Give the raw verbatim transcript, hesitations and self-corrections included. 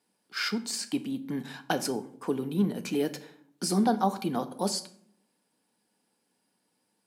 Schutzgebieten, also Kolonien, erklärt, sondern auch die Nordost-